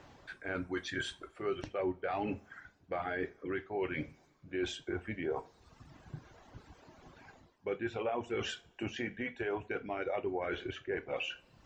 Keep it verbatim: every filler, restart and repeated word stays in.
and which is further slowed down by recording this video. But this allows us to see details that might otherwise escape us.